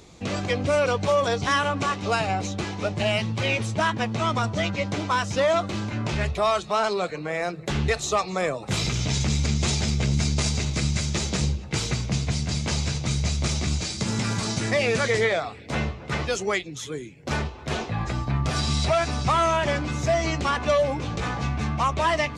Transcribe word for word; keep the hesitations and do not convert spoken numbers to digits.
You can put a bullets out of my class, but that can't stop it from a thinking to myself. That car's fine looking, man. Get something else. Hey, look at here. Just wait and see. Work hard and save my dough. I'll buy that